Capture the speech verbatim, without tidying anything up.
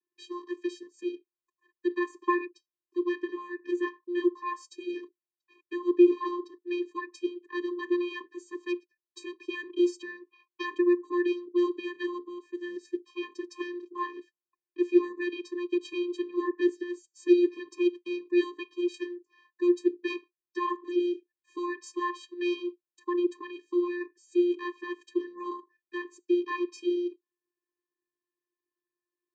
efficiency. The best part, the webinar is at no cost to you. It will be held May fourteenth at eleven a m Pacific, two p m Eastern, and a recording will be available for those who can't attend live. If you are ready to make a change in your business so you can take a real vacation, go to bit.ly forward slash May twenty twenty-four C F F to enroll. That's B I T